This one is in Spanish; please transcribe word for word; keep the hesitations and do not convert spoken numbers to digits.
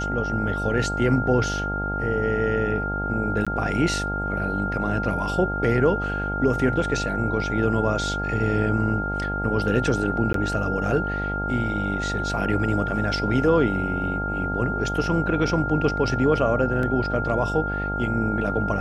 los mejores tiempos eh, del país para el tema de trabajo, pero lo cierto es que se han conseguido nuevas, eh, nuevos derechos desde el punto de vista laboral y el salario mínimo también ha subido y, y bueno, estos son, creo que son puntos positivos a la hora de tener que buscar trabajo y en la comparación